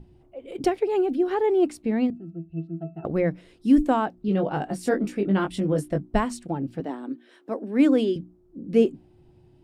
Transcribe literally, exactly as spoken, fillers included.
Doctor Yang, have you had any experiences with patients like that where you thought, you know, a, a certain treatment option was the best one for them, but really they